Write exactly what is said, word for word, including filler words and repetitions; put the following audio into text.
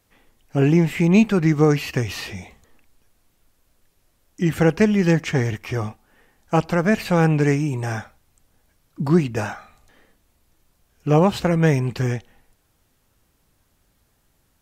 all'infinito di voi stessi. I fratelli del cerchio, attraverso Andreina, guida. La vostra mente